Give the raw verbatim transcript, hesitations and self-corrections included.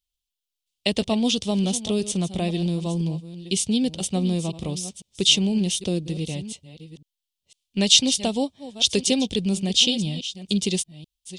Это поможет вам настроиться на правильную волну и снимет основной вопрос, почему мне стоит доверять. Начну с того, что тема предназначения интересует